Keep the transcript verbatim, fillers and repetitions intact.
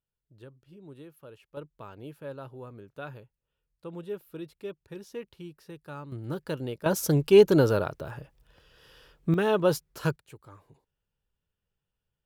जब भी मुझे फर्श पर पानी फैला हुआ मिलता है तो मुझे फ़्रिज के फिर से ठीक से काम न करने का संकेत नज़र आता है। मैं बस थक चुका हूँ।